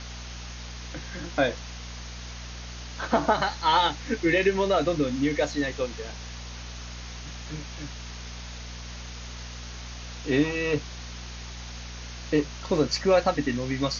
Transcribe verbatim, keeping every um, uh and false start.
はい。ああ、売れるものはどんどん入荷しないと、みたいな。えええ、今度ちくわ食べて伸びました？